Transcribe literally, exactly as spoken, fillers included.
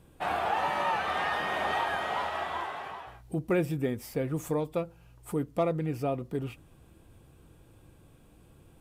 O presidente Sérgio Frota foi parabenizado pelos